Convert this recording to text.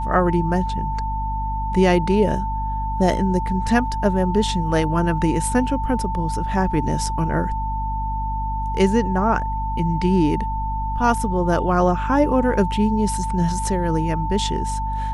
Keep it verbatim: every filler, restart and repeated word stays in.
already mentioned. The idea that in the contempt of ambition lay one of the essential principles of happiness on earth. Is it not, indeed, possible that while a high order of genius is necessarily ambitious,